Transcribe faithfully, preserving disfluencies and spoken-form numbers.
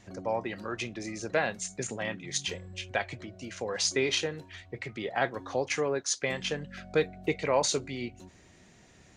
of all the emerging disease events is land use change. That could be deforestation, it could be agricultural expansion, but it could also be